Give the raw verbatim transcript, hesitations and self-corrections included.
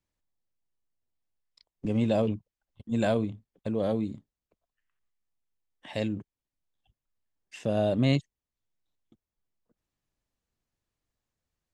جميلة أوي. جميلة أوي. حلوة أوي. حلو. فماشي.